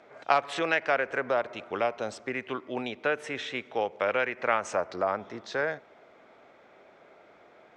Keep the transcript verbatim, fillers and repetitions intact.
Acțiune care trebuie articulată în spiritul unității și cooperării transatlantice,